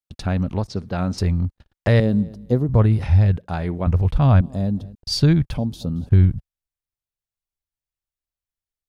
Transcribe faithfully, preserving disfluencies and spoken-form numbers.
entertainment, lots of dancing, and everybody had a wonderful time. And Sue Thompson, who